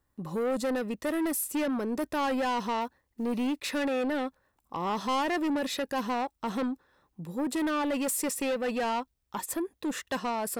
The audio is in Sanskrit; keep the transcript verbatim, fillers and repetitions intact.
भोजनवितरणस्य मन्दतायाः निरीक्षणेन आहारविमर्शकः अहं भोजनालयस्य सेवया असन्तुष्टः आसम्।